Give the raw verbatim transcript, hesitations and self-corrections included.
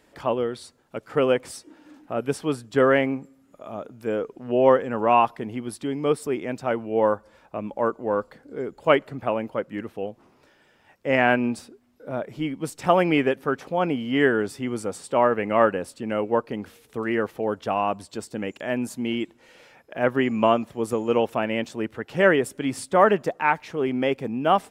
colors, acrylics. Uh, this was during uh, the war in Iraq, and he was doing mostly anti-war um, artwork, uh, quite compelling, quite beautiful. And uh, he was telling me that for twenty years he was a starving artist, you know, working three or four jobs just to make ends meet. Every month was a little financially precarious, but he started to actually make enough